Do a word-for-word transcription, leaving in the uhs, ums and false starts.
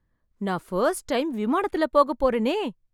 நான் first time விமானத்துல போகப் போறேனே!